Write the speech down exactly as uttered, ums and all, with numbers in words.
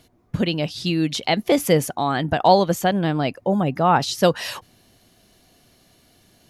putting a huge emphasis on, but all of a sudden I'm like, oh my gosh. So